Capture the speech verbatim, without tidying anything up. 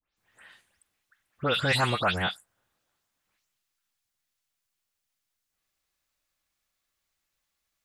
เคยเคยทำมาก่อนไหมครับ